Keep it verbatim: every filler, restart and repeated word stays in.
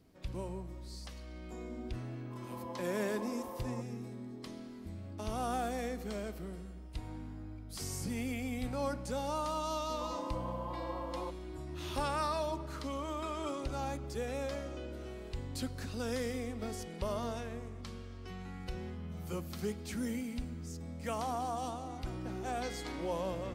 Boast of anything I've ever seen or done. How could I dare to claim as mine the victories God has won?